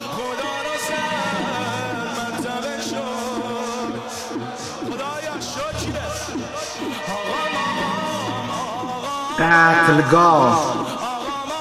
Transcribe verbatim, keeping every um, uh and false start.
خدا رو سر مرتبه شد خدایا شکره آقا مامان آقا قتلگاه